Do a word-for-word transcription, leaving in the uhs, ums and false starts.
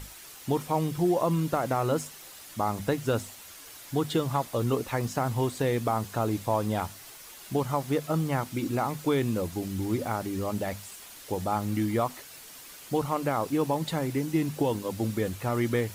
một phòng thu âm tại Dallas, bang Texas, một trường học ở nội thành San Jose, bang California, một học viện âm nhạc bị lãng quên ở vùng núi Adirondacks của bang New York, một hòn đảo yêu bóng chày đến điên cuồng ở vùng biển Caribe,